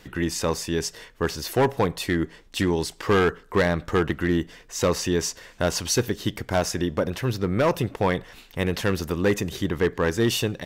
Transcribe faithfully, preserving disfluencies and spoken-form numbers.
degrees Celsius versus four point two joules per gram per degree Celsius uh, specific heat capacity. But in terms of the melting point and in terms of the latent heat of vaporization